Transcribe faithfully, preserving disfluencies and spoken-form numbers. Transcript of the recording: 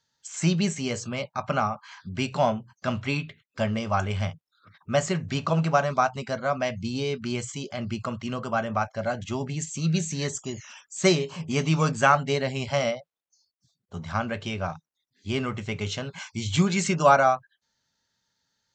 CBCS में अपना BCom complete करने वाले हैं। मैं सिर्फ बीकॉम के बारे में बात नहीं कर रहा, मैं बीए, बीएससी एंड बीकॉम तीनों के बारे में बात कर रहा। जो भी सीबीसीएस के से यदि वो एग्जाम दे रहे हैं तो ध्यान रखिएगा, ये नोटिफिकेशन यूजीसी द्वारा